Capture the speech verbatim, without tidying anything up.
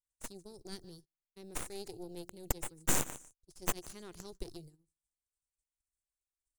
If you won't let me, I am afraid it will make no difference, because I cannot help it, you know.